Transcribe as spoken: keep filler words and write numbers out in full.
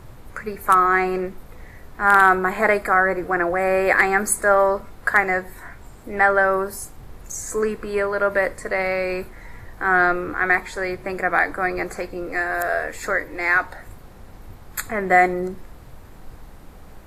pretty fine. Um, my headache already went away. I am still kind of mellow, sleepy a little bit today. Um, I'm actually thinking about going and taking a short nap and then